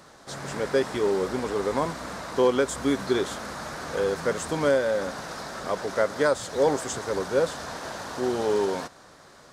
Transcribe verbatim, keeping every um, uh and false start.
που συμμετέχει ο Δήμος Γρεβενών, το Let's Do It Greece. Ε, ευχαριστούμε από καρδιάς όλους τους εθελοντές που